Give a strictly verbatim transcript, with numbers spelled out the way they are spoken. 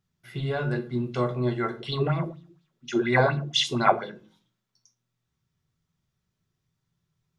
Fotografía del pintor neoyorquino Julian Schnabel.